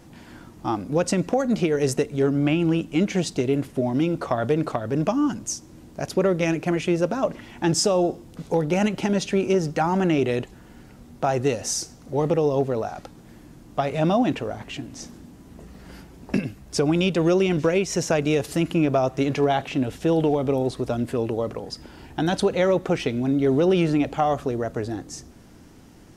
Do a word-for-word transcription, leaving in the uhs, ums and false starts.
Um, what's important here is that you're mainly interested in forming carbon-carbon bonds. That's what organic chemistry is about. And so organic chemistry is dominated by this, orbital overlap, by M O interactions. So we need to really embrace this idea of thinking about the interaction of filled orbitals with unfilled orbitals. And that's what arrow pushing, when you're really using it powerfully, represents.